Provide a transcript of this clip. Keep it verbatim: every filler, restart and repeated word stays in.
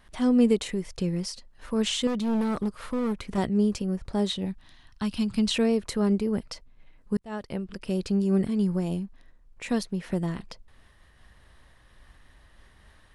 Tell me the truth, dearest, for should you not look forward to that meeting with pleasure, I can contrive to undo it, without implicating you in any way. Trust me for that.